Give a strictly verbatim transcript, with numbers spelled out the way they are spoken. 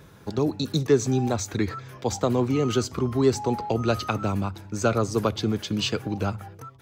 I idę z nim na strych. Postanowiłem, że spróbuję stąd oblać Adama. Zaraz zobaczymy, czy mi się uda.